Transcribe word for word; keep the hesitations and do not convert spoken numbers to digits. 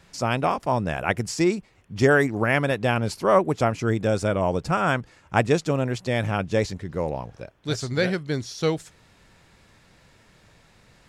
signed off on that. I could see Jerry ramming it down his throat, which I'm sure he does that all the time. I just don't understand how Jason could go along with that. Listen, That's, they that, have been so f-